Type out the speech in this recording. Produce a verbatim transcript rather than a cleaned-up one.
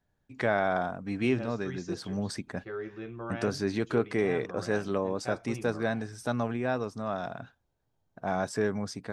dedica He vivir, has ¿no? De, three de, de su sisters, música. Carrie Lynn Moran, Entonces yo creo Jody Ann que, o sea, Moran, and los Kathleen artistas Moran. grandes están obligados, ¿no? A, a hacer música